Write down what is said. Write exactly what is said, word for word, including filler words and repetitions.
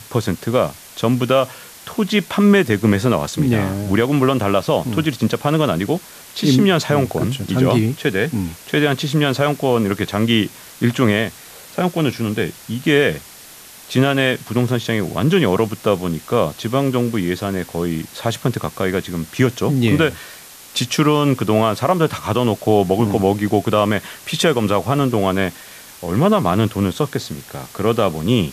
퍼센트가 전부 다 토지 판매 대금에서 나왔습니다. 네. 우리하고는 물론 달라서 음. 토지를 진짜 파는 건 아니고 칠십 년 사용권이죠. 음, 그렇죠. 최대. 음. 최대한 칠십 년 사용권 이렇게 장기 일종의 사용권을 주는데 이게 지난해 부동산 시장이 완전히 얼어붙다 보니까 지방정부 예산의 거의 사십 퍼센트 가까이가 지금 비었죠. 그런데 예. 지출은 그동안 사람들 다 가둬놓고 먹을 음. 거 먹이고 그다음에 피씨알 검사하고 하는 동안에 얼마나 많은 돈을 썼겠습니까. 그러다 보니